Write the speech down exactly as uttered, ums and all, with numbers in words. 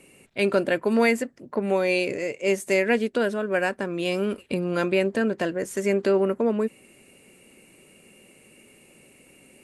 Encontrar como ese, como eh, este rayito de sol, ¿verdad? También en un ambiente donde tal vez se siente uno como muy